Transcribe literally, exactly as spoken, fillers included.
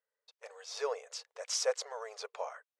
and resilience that sets Marines apart.